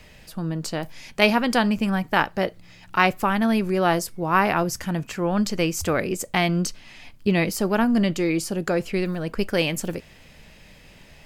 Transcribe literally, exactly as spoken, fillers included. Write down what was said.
woman to, they haven't done anything like that, but I finally realized why I was kind of drawn to these stories. And, you know, so what I'm going to do is sort of go through them really quickly and sort of